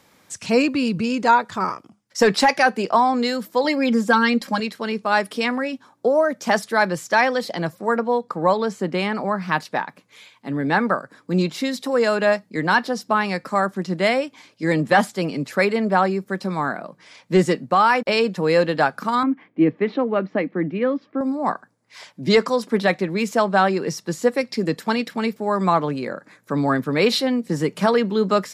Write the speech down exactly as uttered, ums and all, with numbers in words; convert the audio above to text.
It's K B B dot com. So check out the all-new, fully redesigned twenty twenty-five Camry or test drive a stylish and affordable Corolla sedan or hatchback. And remember, when you choose Toyota, you're not just buying a car for today, you're investing in trade-in value for tomorrow. Visit buy a toyota dot com, the official website for deals, for more. Vehicles' projected resale value is specific to the twenty twenty-four model year. For more information, visit Kelley Blue Book's